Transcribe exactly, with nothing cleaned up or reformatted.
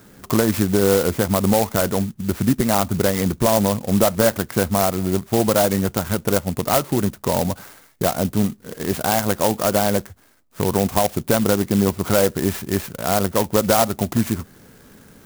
het college de, zeg maar, de mogelijkheid om de verdieping aan te brengen in de plannen, om daadwerkelijk zeg maar, de voorbereidingen te treffen om tot uitvoering te komen. Ja, en toen is eigenlijk ook uiteindelijk, zo rond half september heb ik inmiddels begrepen, is, is eigenlijk ook daar de conclusie